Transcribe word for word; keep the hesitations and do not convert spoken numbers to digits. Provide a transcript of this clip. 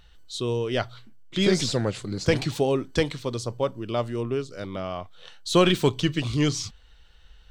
So yeah, please. Thank you so much for listening. Thank you for all. Thank you for the support. We love you always. And uh, sorry for keeping news